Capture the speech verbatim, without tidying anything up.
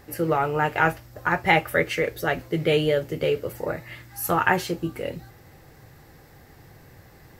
too long. Like I I pack for trips like the day of, the day before, so I should be good.